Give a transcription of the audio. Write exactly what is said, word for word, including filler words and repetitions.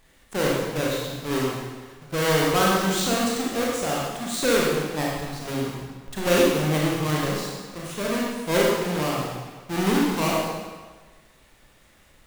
Fourth verse three. Go run your sons to exile, to serve the captive's need, to wait in heavy harness, and shedding folk in love, renew heart,